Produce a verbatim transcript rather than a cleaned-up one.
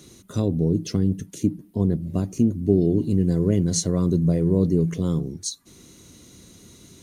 Cowboy trying to keep on a bucking bull in an arena surrounded by rodeo clowns.